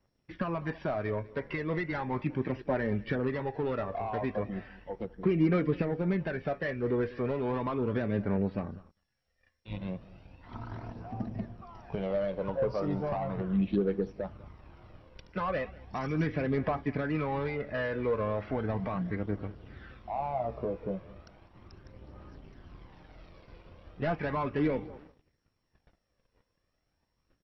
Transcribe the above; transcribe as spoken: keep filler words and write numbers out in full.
sta l'avversario, perché lo vediamo tipo trasparente, cioè lo vediamo colorato, ah, capito? Ho capito, ho capito. Quindi noi possiamo commentare sapendo dove sono loro, ma loro ovviamente non lo sanno. Mm-hmm. Quindi ovviamente non puoi fare l'infame che mi dici dove che sta. No vabbè, ah, noi saremo in party tra di noi e loro fuori da un party, capito? Ah, ok, ok. Le altre volte io